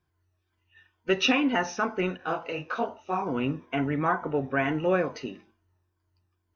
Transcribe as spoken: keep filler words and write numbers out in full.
The chain has something of a cult following and remarkable brand loyalty.